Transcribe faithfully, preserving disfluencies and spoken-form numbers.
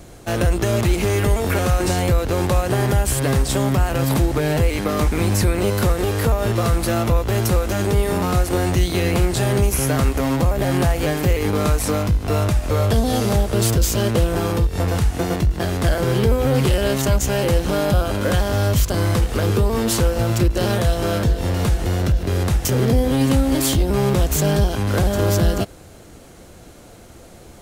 الان داری هیرون کراش نیادم بالن اصلا چون برات خوبه ای با میتونی کنی کال بام جواب تو داد نیو هاز من دیگه اینجا نیستم دنبالم نگرد ای باز اما پشت صدرم همه نور گرفتن سایه ها رفتن من گم شدم تو درم تو نمیدونه چی اومد سرم